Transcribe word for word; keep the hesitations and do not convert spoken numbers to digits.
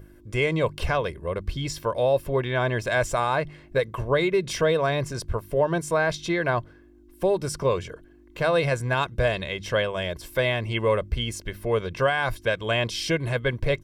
Daniel Kelly wrote a piece for All forty-niners S I that graded Trey Lance's performance last year. Now, full disclosure, Kelly has not been a Trey Lance fan. He wrote a piece before the draft that Lance shouldn't have been picked